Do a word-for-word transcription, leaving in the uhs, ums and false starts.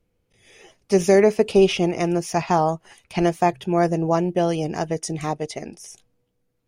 Desertification in the Sahel can affect more than one billion of its inhabitants.